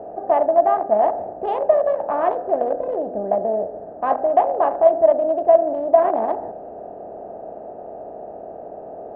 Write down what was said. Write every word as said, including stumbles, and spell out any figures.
கருதுவதாக தேர்தல்கள் ஆணைக்குழு தெரிவித்துள்ளது. அத்துடன் மக்கள் பிரதிநிதிகள் மீதான